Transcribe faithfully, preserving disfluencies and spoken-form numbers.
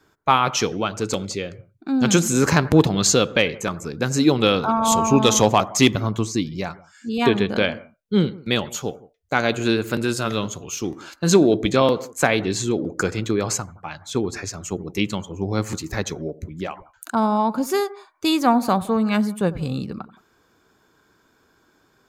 八九万这中间，嗯，那就只是看不同的设备这样子，但是用的手术的手法基本上都是一样，一样的，对对对，嗯，没有错，大概就是分针上这种手术。但是我比较在意的是说，我隔天就要上班，所以我才想说，我第一种手术恢复期太久，我不要。哦，可是第一种手术应该是最便宜的嘛？